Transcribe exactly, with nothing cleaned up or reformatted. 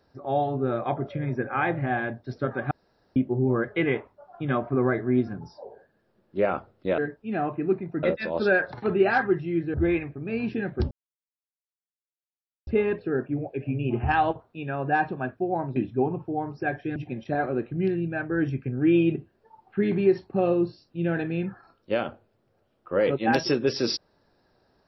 all the opportunities that I've had to start to help people who are in it, you know, for the right reasons. Yeah, yeah. You know, if you're looking for That's awesome. for the for the average user, great information, or for tips, or if you if you need help, you know, that's what my forums do. You go in the forum section, you can chat with the community members, you can read previous posts, you know what I mean? Yeah, great. So and this is this is